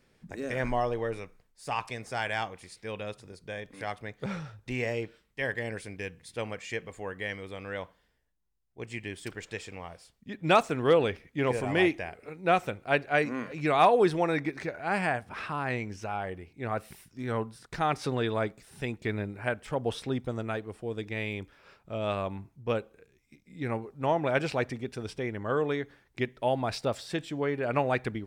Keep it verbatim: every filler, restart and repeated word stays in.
Like yeah. Dan Marley wears a sock inside out, which he still does to this day. It shocks me. D A, Derek Anderson did so much shit before a game. It was unreal. What'd you do superstition-wise? Nothing really. You know, Good, for I me, like that. nothing. I, I, mm. you know, I always wanted to get. I have high anxiety. You know, I, you know, constantly like thinking and had trouble sleeping the night before the game. Um, but you know, normally I just like to get to the stadium earlier, get all my stuff situated. I don't like to be